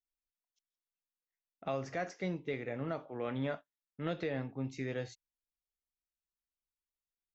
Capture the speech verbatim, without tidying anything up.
Els gats que integren una colònia no tenen consideració per la raça.